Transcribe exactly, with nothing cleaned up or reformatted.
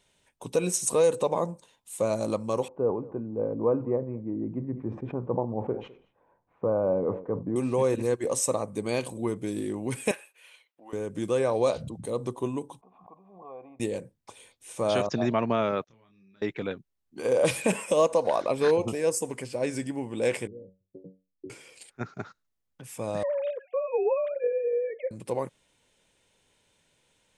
كنت انا لسه صغير طبعا. فلما رحت قلت ل- لوالدي يعني يجي- يجيب لي بلاي ستيشن، طبعا ما وافقش. ف- فكان بيقول اللي هو اللي هي بيأثر على الدماغ وبي... و- وبيضيع وقت والكلام ده كله. كنت كنت صغيرين يعني. ف اكتشفت ان دي معلومه طبعا اي كلام. اه طبعا، عشان هو تلاقيه اصلا ما كانش عايز يجيبه في الاخر يعني. ف طبعا